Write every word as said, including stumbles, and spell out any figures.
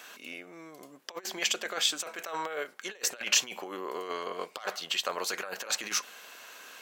I powiedz mi jeszcze, tego się zapytam, ile jest na liczniku partii gdzieś tam rozegranych teraz, kiedy już